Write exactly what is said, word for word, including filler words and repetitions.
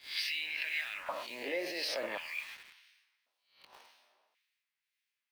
Sì, italiano. Inglese e spagnolo.